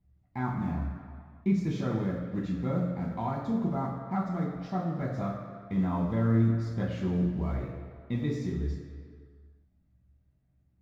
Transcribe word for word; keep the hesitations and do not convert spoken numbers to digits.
Out now. It's the show where Richie Byrne and I talk about how to make travel better in our very special way in this series.